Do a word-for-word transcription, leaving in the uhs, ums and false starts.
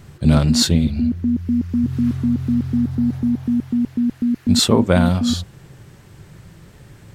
and unseen, and so vast